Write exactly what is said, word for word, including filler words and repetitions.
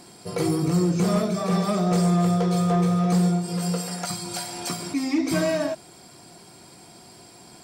पुरुषगा